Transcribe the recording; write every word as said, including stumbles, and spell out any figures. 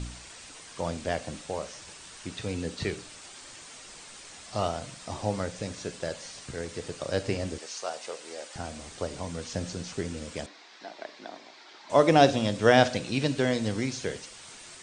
going back and forth between the two. Uh, Homer thinks that that's very difficult. At the end of this slideshow, if we have time, I'll play Homer Simpson screaming again. Not right now. Organizing and drafting, even during the research.